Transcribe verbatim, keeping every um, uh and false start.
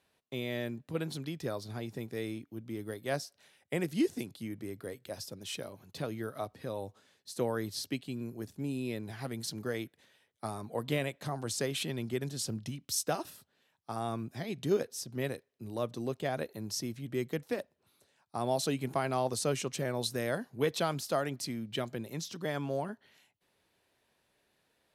and put in some details on how you think they would be a great guest. And if you think you'd be a great guest on the show and tell your uphill story, speaking with me and having some great um, organic conversation and get into some deep stuff, um, hey, do it. Submit it. I'd love to look at it and see if you'd be a good fit. Um, also, you can find all the social channels there, which I'm starting to jump into Instagram more.